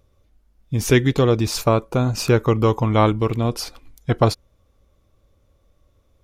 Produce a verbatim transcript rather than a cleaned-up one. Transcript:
In seguito alla disfatta si accordò con l'Albornoz e passò